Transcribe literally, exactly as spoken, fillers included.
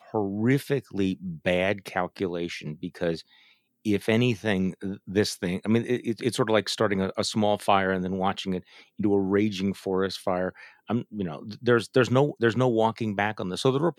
horrifically bad calculation, because if anything, this thing, I mean, it, it's sort of like starting a, a small fire and then watching it into a raging forest fire. I'm, you know, there's there's no there's no walking back on this. So the